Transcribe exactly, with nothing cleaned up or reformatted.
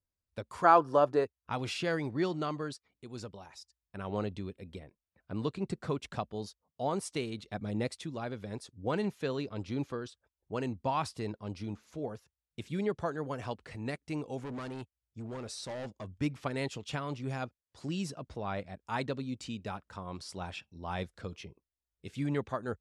The crowd loved it. I was sharing real numbers. It was a blast, and I want to do it again. I'm looking to coach couples on stage at my next two live events, one in Philly on June first, one in Boston on June fourth. If you and your partner want help connecting over money, you want to solve a big financial challenge you have, please apply at iwt.com slash live coaching. If you and your partner